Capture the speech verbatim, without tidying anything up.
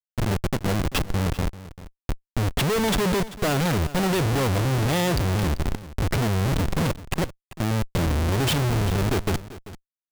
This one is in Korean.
기본소득당은 현재 무려 원내 정도